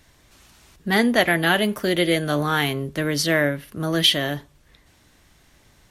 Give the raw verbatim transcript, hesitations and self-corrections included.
Men that are not included in the line, the reserve, militia.